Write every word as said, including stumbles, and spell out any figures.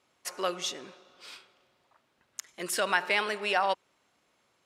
explosion. And so my family, we all